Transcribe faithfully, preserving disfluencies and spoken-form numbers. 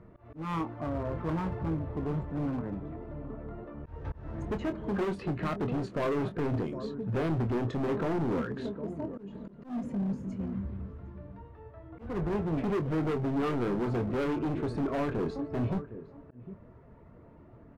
на фломастером художественном рынке. First he copied his father's paintings, then began to make own works. Peter Bruegel the Younger was a very interesting artist, and he